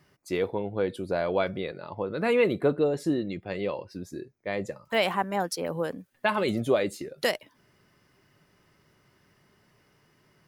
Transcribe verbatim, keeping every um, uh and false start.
结婚会住在外面啊，或者但因为你哥哥是女朋友，是不是？刚才讲对，还没有结婚，但他们已经住在一起了。对，